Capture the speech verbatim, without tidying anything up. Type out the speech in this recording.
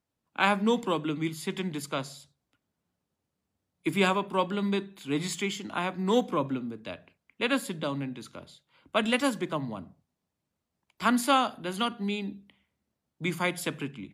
I have no problem. We'll sit and discuss. If you have a problem with registration, I have no problem with that. Let us sit down and discuss. But let us become one. Thansa does not mean we fight separately.